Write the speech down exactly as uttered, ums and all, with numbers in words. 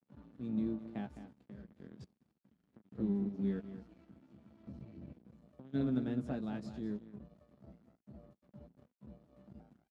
new cast of characters who we're on the men's side last year.